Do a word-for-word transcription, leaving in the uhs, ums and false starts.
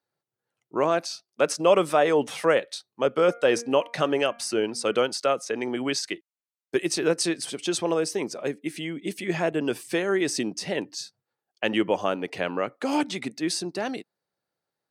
Right, that's not a veiled threat. My birthday's not coming up soon, so don't start sending me whiskey. But it's that's it's just one of those things. If you if you had a nefarious intent and you're behind the camera, God, you could do some damage.